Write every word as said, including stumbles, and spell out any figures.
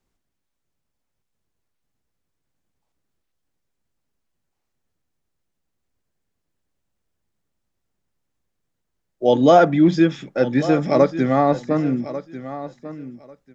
والله ابي يوسف ابي يوسف خرجت معاه اصلا.